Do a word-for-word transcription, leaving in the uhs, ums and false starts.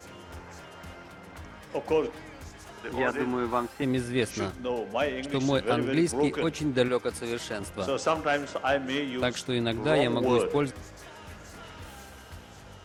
Я думаю, вам всем известно, что мой английский очень далек от совершенства. Так что иногда я могу использовать